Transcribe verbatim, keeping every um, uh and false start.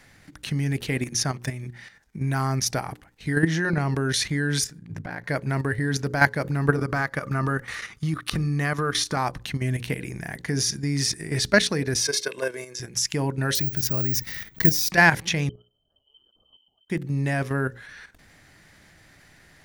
communicating something nonstop. Here's your numbers. Here's the backup number. Here's the backup number to the backup number. You can never stop communicating that, because these, especially at assisted livings and skilled nursing facilities, because staff change, could never